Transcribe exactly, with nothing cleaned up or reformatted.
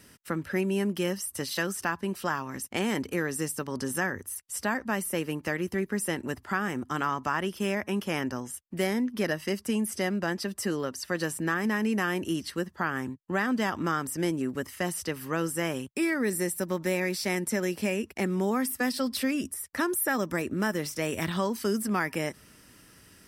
From premium gifts to show-stopping flowers and irresistible desserts, start by saving thirty-three percent with Prime on all body care and candles. Then get a fifteen-stem bunch of tulips for just nine ninety-nine each with Prime. Round out Mom's menu with festive rosé, irresistible berry chantilly cake, and more special treats. Come celebrate Mother's Day at Whole Foods Market.